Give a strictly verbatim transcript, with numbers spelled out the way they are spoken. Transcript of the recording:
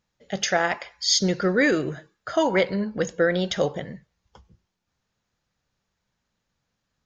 a track "Snookeroo", co-written with Bernie Taupin.